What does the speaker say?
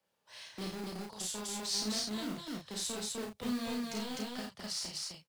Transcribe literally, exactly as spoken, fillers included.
nebo, nebo kosmosem, to jsou, jsou plné delikatesy.